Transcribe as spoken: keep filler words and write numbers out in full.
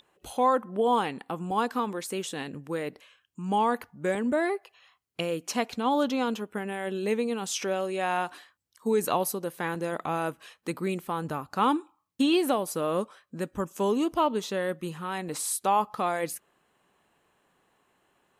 part one of my conversation with Mark Bernberg, a technology entrepreneur living in Australia, who is also the founder of the green fund dot com. He is also the portfolio publisher behind the Stock Cards.